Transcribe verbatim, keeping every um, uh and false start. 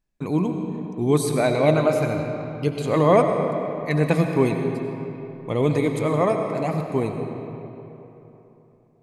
نقوله. وبص بقى، لو انا مثلا جبت سؤال غلط انت تاخد بوينت، ولو انت جبت سؤال غلط انا هاخد بوينت.